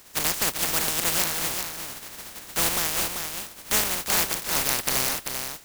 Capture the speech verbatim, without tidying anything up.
รู้ไหมรู้ไหมเรื่องนั้นกลายเป็นข่าวใหญ่ไปแล้ว